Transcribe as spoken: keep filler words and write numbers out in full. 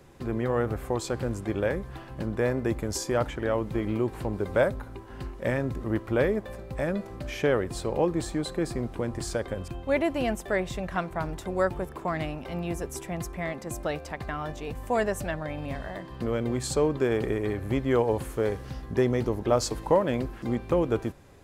The mirror have a four seconds delay, and then they can see actually how they look from the back and replay it and share it. So all this use case in twenty seconds. Where did the inspiration come from to work with Corning and use its transparent display technology for this memory mirror? When we saw the uh, video of uh, Day Made of Glass of Corning, we thought that it